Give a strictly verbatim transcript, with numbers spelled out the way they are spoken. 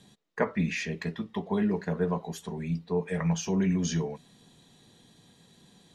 Capisce che tutto quello che aveva costruito erano solo illusioni.